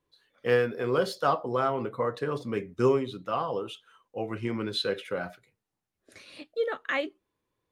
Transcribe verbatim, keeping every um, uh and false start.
And, and let's stop allowing the cartels to make billions of dollars over human and sex trafficking. You know, I